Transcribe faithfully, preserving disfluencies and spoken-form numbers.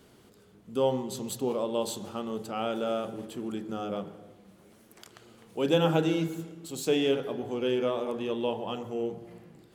De som står Allah subhanahu wa ta'ala otroligt nära. Och i denna hadith så säger Abu Huraira radiyallahu anhu